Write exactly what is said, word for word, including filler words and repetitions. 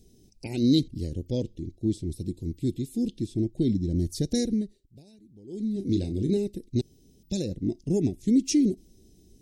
anni gli aeroporti in cui sono stati compiuti i furti sono quelli di Lamezia Terme, Bari, Bologna, Milano Linate, Palermo, Roma Fiumicino